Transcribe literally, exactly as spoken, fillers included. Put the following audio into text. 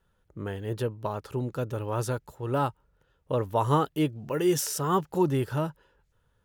मैंने जब बाथरूम का दरवाज़ा खोला और वहाँ एक बड़े साँप को देखा